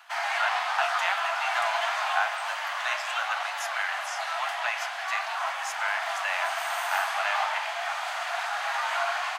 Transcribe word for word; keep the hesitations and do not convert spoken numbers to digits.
But I definitely know that the places where there have been spirits, one place in particular, where the spirit is there, and whatever